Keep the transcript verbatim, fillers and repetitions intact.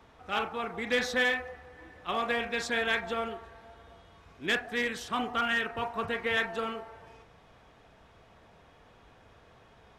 তারপর বিদেশে আমাদের দেশের একজন নেত্রীর সন্তানের পক্ষ থেকে একজন